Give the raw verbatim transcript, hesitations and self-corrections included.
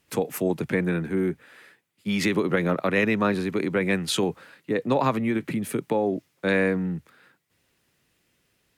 top four, depending on who he's able to bring in, or any manager's able to bring in. So yeah, not having European football, um,